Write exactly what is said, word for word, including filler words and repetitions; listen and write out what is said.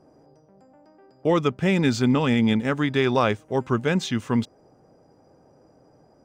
Or the pain is annoying in everyday life or prevents you from